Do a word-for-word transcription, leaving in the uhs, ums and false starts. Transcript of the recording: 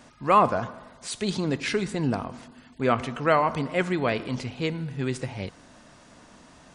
Rather, speaking the truth in love, we are to grow up in every way into him who is the head,